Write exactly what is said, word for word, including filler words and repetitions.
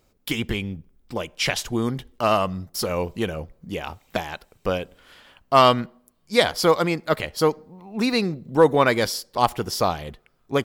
gaping like chest wound. Um, so, you know, yeah, that. But um, yeah, so I mean, okay, so leaving Rogue One, I guess, off to the side, like